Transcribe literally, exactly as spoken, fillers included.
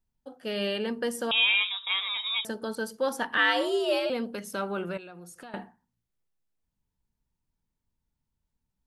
que él empezó a relación con su esposa. Ahí él empezó a volverla a buscar.